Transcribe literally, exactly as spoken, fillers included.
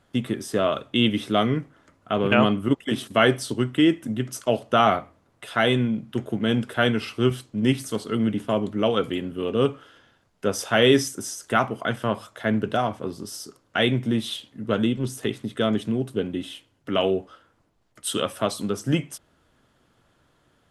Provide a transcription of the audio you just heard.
Antike ist ja ewig lang, aber wenn Ja. man wirklich weit zurückgeht, gibt es auch da kein Dokument, keine Schrift, nichts, was irgendwie die Farbe Blau erwähnen würde. Das heißt, es gab auch einfach keinen Bedarf. Also es ist eigentlich überlebenstechnisch gar nicht notwendig, Blau zu erfassen. Und das liegt